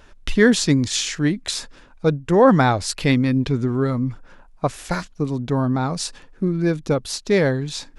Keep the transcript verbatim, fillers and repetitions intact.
piercing shrieks. A dormouse came into the room, a fat little dormouse who lived upstairs.